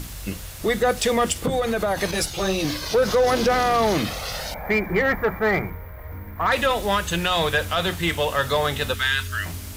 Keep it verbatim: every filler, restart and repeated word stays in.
We've got too much poo in the back of this plane. We're going down. See, here's the thing. I don't want to know that other people are going to the bathroom.